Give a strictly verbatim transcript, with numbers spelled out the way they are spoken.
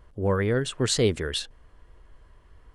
Warriors were saviors.